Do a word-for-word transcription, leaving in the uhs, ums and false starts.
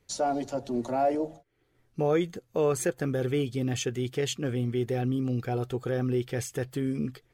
Számíthatunk rájuk. Majd a szeptember végén esedékes növényvédelmi munkálatokra emlékeztetünk.